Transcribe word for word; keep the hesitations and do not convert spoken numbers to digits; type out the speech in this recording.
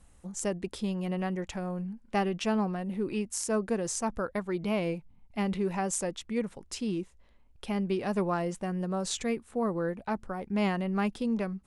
said the king in an undertone, that a gentleman who eats so good a supper every day, and who has such beautiful teeth, can be otherwise than the most straightforward, upright man in my kingdom.